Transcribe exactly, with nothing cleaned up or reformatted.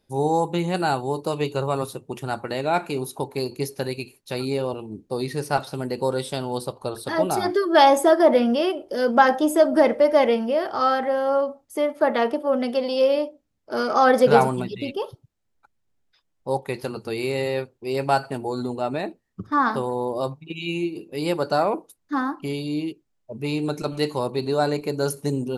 वो भी है ना, वो तो अभी घर वालों से पूछना पड़ेगा कि उसको कि, किस तरीके की चाहिए, और तो इस हिसाब से मैं डेकोरेशन वो सब कर सकूँ ना। अच्छा तो वैसा करेंगे, अ, बाकी सब घर पे करेंगे और अ, सिर्फ पटाखे फोड़ने के लिए अ, और जगह ग्राउंड में जाएंगे, चाहिए। ठीक है। ओके चलो, तो ये ये बात मैं बोल दूंगा मैं। तो हाँ। अभी ये बताओ हाँ। कि अभी मतलब देखो, अभी दिवाली के दस दिन